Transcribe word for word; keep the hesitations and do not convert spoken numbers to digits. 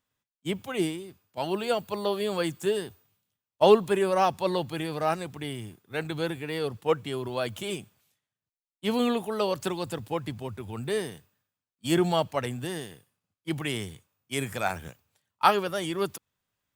இப்படி பவுலையும் அப்பல்லோவையும் வைத்து பவுல் பெரியவரா அப்பல்லோ பெரியவரான்னு இப்படி ரெண்டு பேருக்கிடையே ஒரு போட்டியை உருவாக்கி இவங்களுக்குள்ள ஒருத்தருக்கு ஒருத்தர் போட்டி போட்டுக்கொண்டு இருமாப்படைந்து இப்படி இருக்கிறார்கள். ஆகவே தான் இருபத்தி